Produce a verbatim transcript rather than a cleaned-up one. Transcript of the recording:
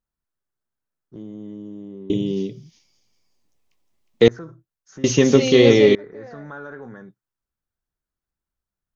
Y eso sí siento Sí, yo que siento es un que mal argumento.